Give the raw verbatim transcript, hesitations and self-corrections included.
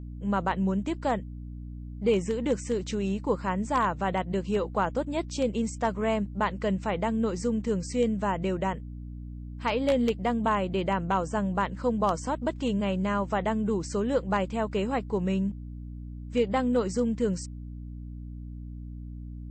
mà bạn muốn tiếp cận. Để giữ được sự chú ý của khán giả và đạt được hiệu quả tốt nhất trên Instagram, bạn cần phải đăng nội dung thường xuyên và đều đặn. Hãy lên lịch đăng bài để đảm bảo rằng bạn không bỏ sót bất kỳ ngày nào và đăng đủ số lượng bài theo kế hoạch của mình. Việc đăng nội dung thường xuyên